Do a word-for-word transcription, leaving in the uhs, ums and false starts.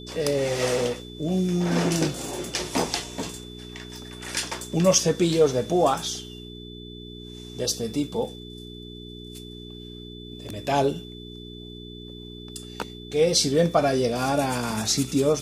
eh, un, unos cepillos de púas de este tipo, de metal, que sirven para llegar a sitios